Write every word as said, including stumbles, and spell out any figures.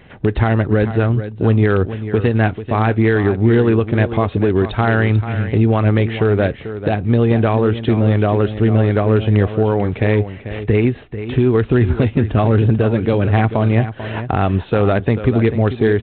retirement red zone. When you're within that five year, you're really looking at possibly retiring, and you want to make sure that that million dollars, two million dollars, three million dollars in your four oh one K stays two or three million dollars and doesn't go in half on you. Um, so I think people get more serious